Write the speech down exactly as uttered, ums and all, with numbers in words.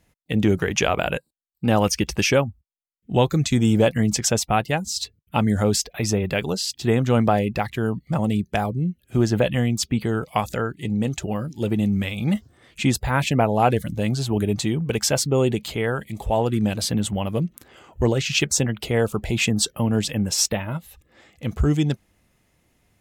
and do a great job at it. Now let's get to the show. Welcome to the Veterinary Success Podcast. I'm your host, Isaiah Douglas. Today I'm joined by Doctor Melanie Bowden, who is a veterinarian speaker, author, and mentor living in Maine. She's passionate about a lot of different things, as we'll get into, but accessibility to care and quality medicine is one of them. Relationship-centered care for patients, owners, and the staff. Improving the